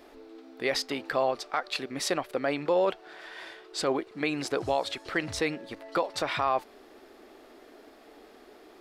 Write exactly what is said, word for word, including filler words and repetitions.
the S D card's actually missing off the main board. So it means that whilst you're printing, you've got to have